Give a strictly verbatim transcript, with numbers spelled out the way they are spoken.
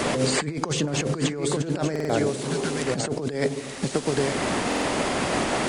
杉越の食事をするためである。そこで、そこで